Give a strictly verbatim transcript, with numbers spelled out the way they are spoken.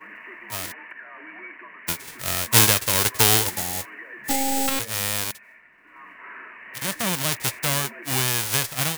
uh, in-depth article about and I guess I would like to start with this. I don't